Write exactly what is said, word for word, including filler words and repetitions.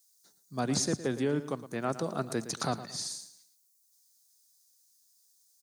Maryse perdió el campeonato ante James.